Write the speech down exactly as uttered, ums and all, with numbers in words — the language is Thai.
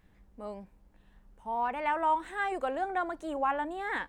มึงพอได้แล้วร้องไห้อยู่กับเรื่องเดิมมากี่วันแล้วเนี่ย